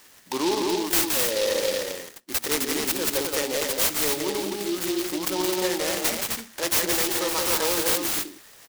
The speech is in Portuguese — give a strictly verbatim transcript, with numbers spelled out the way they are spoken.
grupos é, extremistas na internet se reúnem e usam a internet para disseminar informação